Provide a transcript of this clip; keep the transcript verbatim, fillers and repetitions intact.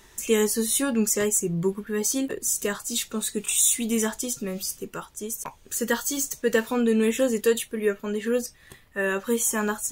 Les réseaux sociaux, donc c'est vrai que c'est beaucoup plus facile. Si t'es artiste, je pense que tu suis des artistes, même si t'es pas artiste. Cet artiste peut t'apprendre de nouvelles choses et toi tu peux lui apprendre des choses. Euh, après si c'est un artiste